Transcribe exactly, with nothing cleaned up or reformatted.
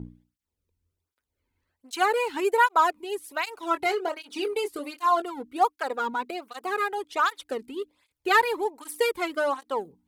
જ્યારે હૈદરાબાદની swank hotel મને જિમની સુવિધાઓનો ઉપયોગ કરવા માટે વધારાનો ચાર્જ કરતી ત્યારે હું ગુસ્સે થઈ ગયો હતો.